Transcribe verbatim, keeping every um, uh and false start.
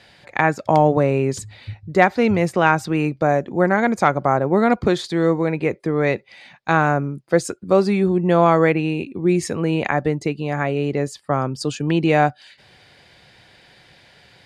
As always, definitely missed last week, but we're not going to talk about it. We're going to push through. We're going to get through it. Um, for those of you who know already, recently I've been taking a hiatus from social media.